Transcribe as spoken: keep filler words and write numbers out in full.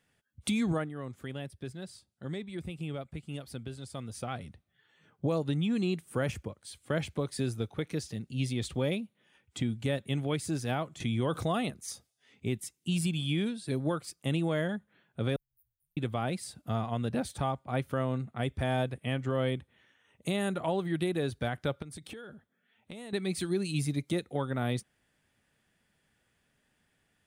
Do you run your own freelance business? Or maybe you're thinking about picking up some business on the side? Well, then you need FreshBooks. FreshBooks is the quickest and easiest way to get invoices out to your clients. It's easy to use. It works anywhere, available on any device, uh, on the desktop, iPhone, iPad, Android, and all of your data is backed up and secure. And it makes it really easy to get organized